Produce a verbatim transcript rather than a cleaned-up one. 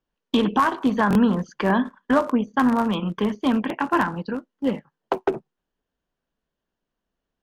Il Partizan Minsk lo acquista nuovamente sempre a parametro zero.